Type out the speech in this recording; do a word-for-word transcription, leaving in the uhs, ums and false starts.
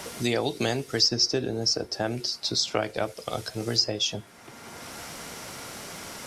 The old man persisted in his attempt to strike up a conversation.